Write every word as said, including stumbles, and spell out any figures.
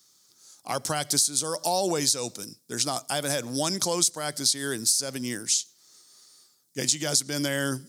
Our practices are always open. There's not, I haven't had one closed practice here in seven years. Guys, you guys have been there